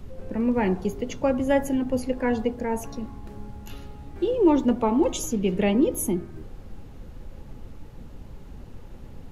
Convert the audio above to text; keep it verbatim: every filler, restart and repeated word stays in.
Промываем кисточку обязательно после каждой краски. И можно помочь себе границы